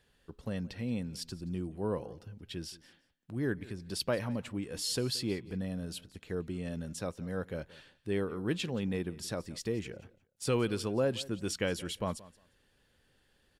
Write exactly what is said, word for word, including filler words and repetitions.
or plantains to the New World, which is weird because despite how much we associate bananas with the Caribbean and South America, they are originally native to Southeast Asia. So it is alleged that this guy is responsible.